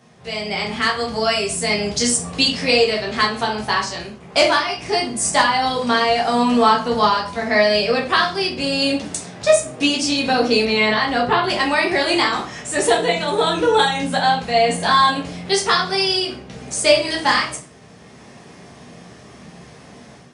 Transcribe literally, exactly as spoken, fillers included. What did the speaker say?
And have a voice and just be creative and have fun with fashion. If I could style my own walk the walk for Hurley, it would probably be just beachy bohemian. I don't know, probably, I'm wearing Hurley now, so something along the lines of this. Um, just probably stating the fact